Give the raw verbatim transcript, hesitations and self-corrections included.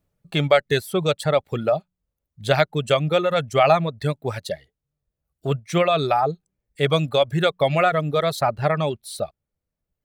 କିମ୍ବା ଟେସୁ ଗଛର ଫୁଲ, ଯାହାକୁ ଜଙ୍ଗଲର ଜ୍ୱାଳା ମଧ୍ୟ କୁହାଯାଏ, ଉଜ୍ଜ୍ୱଳ ଲାଲ ଏବଂ ଗଭୀର କମଳା ରଙ୍ଗର ସାଧାରଣ ଉତ୍ସ ।